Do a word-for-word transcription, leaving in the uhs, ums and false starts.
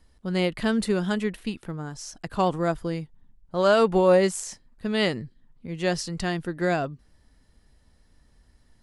When they had come to a hundred feet from us, I called roughly, "Hello, boys. Come in. You're just in time for grub."